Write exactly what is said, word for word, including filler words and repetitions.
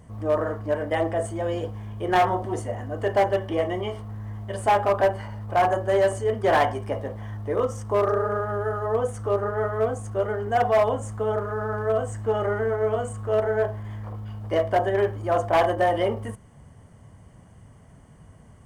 Iar iar denkas jau į į namo pusę. Nu tai tada piemenį ir sako, kad pradeda jas ir radyti kaip ir. Tai uskur, uskur, uskur, namo uskur, uskur, uskur. Taip tada ir jos pradeda rinktis.